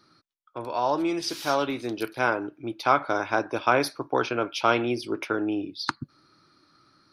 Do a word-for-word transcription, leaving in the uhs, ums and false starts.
Of all municipalities in Japan, Mitaka had the highest proportion of Chinese returnees.